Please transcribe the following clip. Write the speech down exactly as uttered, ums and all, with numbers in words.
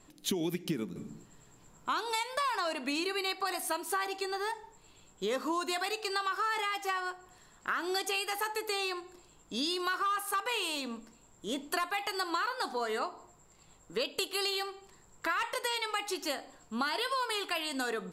ചോദിക്കരുത്. അങ്ങ് എന്താണ് ഒരു ഭീരുവിനെ പോലെ സംസാരിക്കുന്നത്? യഹൂദ്യ ഭരിക്കുന്ന മഹാരാജാവ് അങ്ങ് ചെയ്ത സത്യത്തെയും ഈ മഹാസഭയെയും ഇത്ര പെട്ടെന്ന് മറന്നുപോയോ? വെട്ടിക്കിളിയും കാട്ടുതേനും ഭക്ഷിച്ച് മരുഭൂമിയിൽ കഴിയുന്ന ഒരു